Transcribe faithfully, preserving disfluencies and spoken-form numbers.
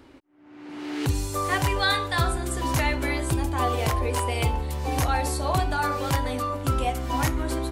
Happy one thousand subscribers, Natalia Kristen. You are so adorable and I hope you get more and more subscribers.